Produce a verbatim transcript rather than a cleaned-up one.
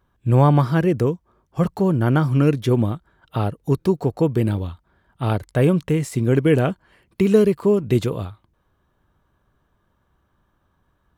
ᱱᱚᱣᱟ ᱢᱟᱦᱟ ᱨᱮᱫᱚ ᱦᱚᱲᱠᱚ ᱱᱟᱱᱟᱦᱩᱱᱟᱹᱨ ᱡᱚᱢᱟᱜ ᱟᱨ ᱩᱛᱩ ᱠᱚᱠᱚ ᱵᱮᱱᱟᱣᱟ ᱟᱨ ᱛᱟᱭᱚᱢᱛᱮ ᱥᱤᱸᱜᱟᱹᱲ ᱵᱮᱲᱟ ᱴᱤᱞᱟᱹ ᱨᱮᱠᱚ ᱫᱮᱡᱚᱜᱼᱟ ᱾